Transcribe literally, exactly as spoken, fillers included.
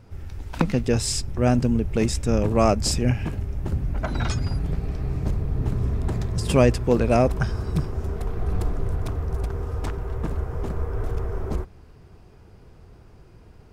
I think I just randomly placed the rods here. Let's try to pull it out.